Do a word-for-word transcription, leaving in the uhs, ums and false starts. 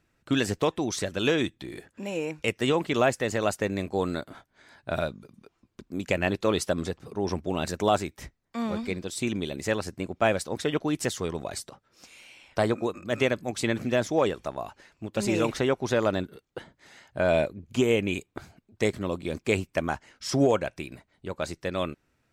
kyllä se totuus sieltä löytyy. Niin. Että jonkinlaisten sellaisten, niin kuin, äh, mikä nämä nyt olisi, tämmöiset ruusunpunaiset lasit, mm. oikein niitä on silmillä, niin sellaiset niin kuin päivästä, onko se joku itsesuojeluvaisto? Tai joku, mä en tiedä, onko siinä nyt mitään suojeltavaa, mutta niin. siis onko se joku sellainen äh, geeniteknologian kehittämä suodatin, joka sitten on